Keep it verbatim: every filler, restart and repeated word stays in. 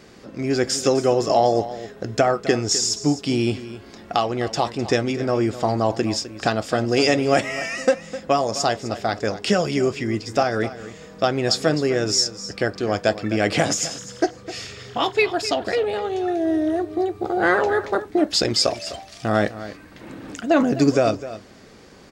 Music still goes all dark and spooky uh, when you're talking to him, even though you found out that he's kind of friendly anyway. Well, aside from the fact that he'll kill you if you read his diary. So, I mean, as friendly as a character like that can be, I guess. All people are so great. Same self. Alright. I think I'm going to do the